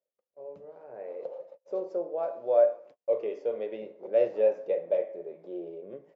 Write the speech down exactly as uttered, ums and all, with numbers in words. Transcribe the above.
All right. So so what what okay, so maybe let's just get back to the game.